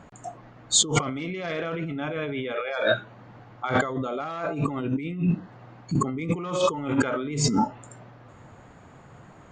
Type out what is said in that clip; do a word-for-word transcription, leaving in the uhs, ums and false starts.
Su familia era originaria de Villarreal, acaudalada y con, el vin- y con vínculos con el carlismo.